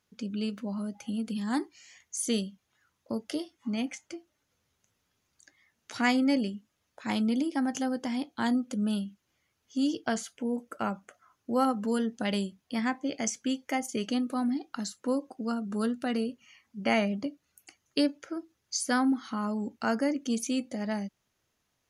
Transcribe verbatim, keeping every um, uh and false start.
बहुत ही ध्यान से। Okay next, finally. फाइनली का मतलब होता है अंत में। ही स्पोक अप, वह बोल पड़े। यहाँ पे स्पीक का सेकेंड फॉर्म है स्पोक, वह बोल पड़े। डैड इफ सम हाउ, अगर किसी तरह।